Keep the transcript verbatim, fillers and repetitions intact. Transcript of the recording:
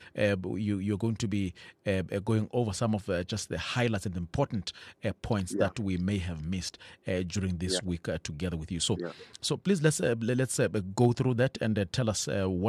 uh, you, you're going to be uh, going over some of uh, just the highlights and important uh, points yeah. that we may have missed uh, during this yeah. week uh, together with you. So, yeah. so please let's uh, let's uh, go through that and uh, tell us uh, what.